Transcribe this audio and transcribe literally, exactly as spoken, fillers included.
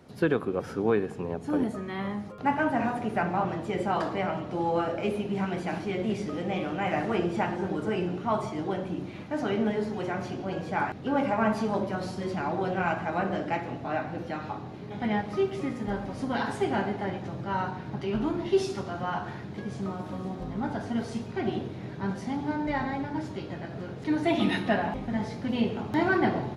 出力がすごいですね、やっぱり。そうですね。那刚才哈斯基长帮我们介绍了非常多 A C B 他们详细的历史跟内容，那也来问一下，就是我这里很好奇的问题。那首先呢，就是我想请问一下，因为台湾气候比较湿，想要问那台湾的该怎么保养会比较好？やっぱり暑い季節だとすごい汗が出たりとか、あと余分な皮脂とかが出てしまうと思うので、まずはそれをしっかりあの洗顔で洗い流していただく。うちの製品だったらフラッシュクリーンの台湾でも